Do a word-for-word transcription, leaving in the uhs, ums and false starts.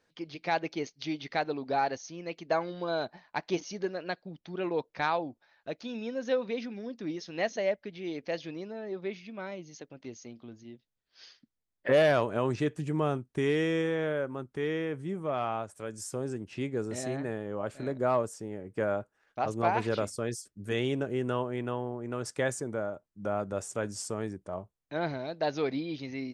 de cada, de, de cada lugar, assim, né? Que dá uma aquecida na, na cultura local. Aqui em Minas eu vejo muito isso. Nessa época de festa junina eu vejo demais isso acontecer, inclusive. É, é um jeito de manter, manter viva as tradições antigas, assim, É, né? Eu acho é, legal, assim, que a- faz as novas parte. gerações vêm e não, e não, e não, e não esquecem da, da- das tradições e tal. Aham, das origens e